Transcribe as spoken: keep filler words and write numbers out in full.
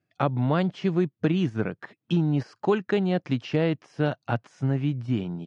обманчивый призрак и нисколько не отличается от сновидений.